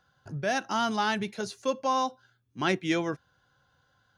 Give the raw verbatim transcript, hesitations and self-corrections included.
Bet online because football might be over.